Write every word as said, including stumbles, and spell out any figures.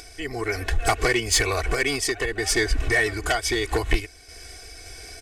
Primul rând, a părinților. Părinții trebuie să dea educație copiii.